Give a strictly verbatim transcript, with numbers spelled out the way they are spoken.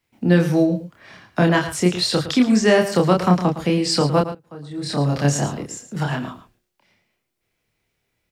ne vaut un article sur qui vous êtes, sur votre entreprise, sur votre produit ou sur votre service. Vraiment.